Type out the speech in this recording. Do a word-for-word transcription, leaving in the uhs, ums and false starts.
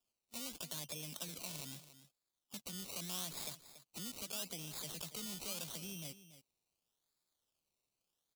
Minusta päätellen oli aamu. Mutta missä maassa ja missä päätellessä sekä Tenon seurassa viime